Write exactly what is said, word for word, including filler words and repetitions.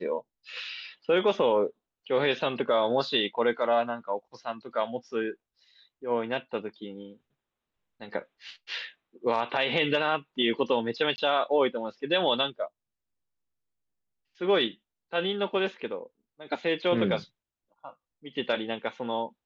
ですよ。それこそ、京平さんとかもしこれからなんかお子さんとか持つようになった時に、なんか、うわ、大変だなっていうこともめちゃめちゃ多いと思うんですけど、でもなんか、すごい他人の子ですけど、なんか成長とかうん。は見てたり、なんかその、